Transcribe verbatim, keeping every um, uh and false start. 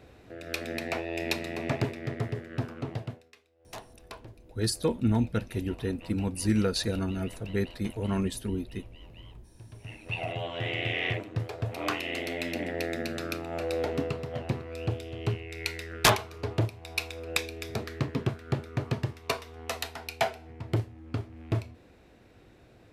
Questo non perché gli utenti Mozilla siano analfabeti o non istruiti.